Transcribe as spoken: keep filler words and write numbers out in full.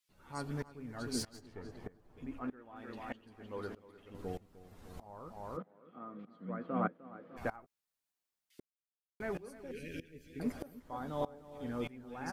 cosmically narcissistic. The underlying intentions and motives of people are. are. Um, so I thought that. And I will say, I think the final, you know, the last